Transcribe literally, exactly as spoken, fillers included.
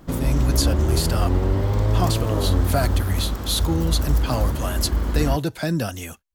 Thing would suddenly stop. Hospitals, factories, schools, and power plants, they all depend on you.